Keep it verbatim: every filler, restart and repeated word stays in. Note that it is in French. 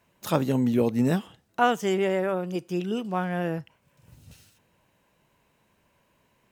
Travailler en milieu ordinaire ? Ah, c'est, on était libre. Euh,